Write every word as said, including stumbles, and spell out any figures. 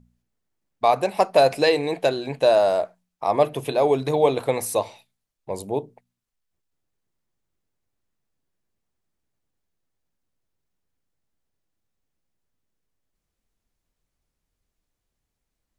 بعدين حتى هتلاقي ان انت اللي انت عملته في الاول ده هو اللي كان الصح. مظبوط.